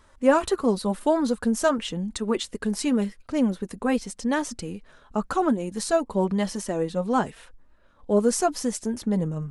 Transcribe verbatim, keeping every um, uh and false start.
The articles or forms of consumption to which the consumer clings with the greatest tenacity are commonly the so-called necessaries of life, or the subsistence minimum.